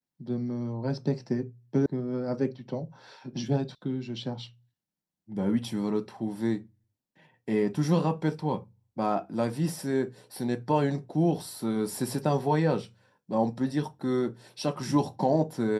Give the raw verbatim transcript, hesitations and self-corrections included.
de me respecter. Peut-être qu'avec du temps, je vais être que je cherche. Bah oui, tu vas le trouver. Et toujours rappelle-toi, bah, la vie, c'est, ce n'est pas une course, euh, c'est, c'est un voyage. Bah, on peut dire que chaque jour compte.